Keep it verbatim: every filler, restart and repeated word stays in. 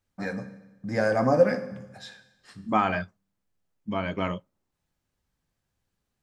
Entiendo. Día de la madre. Ese. Vale, vale, claro.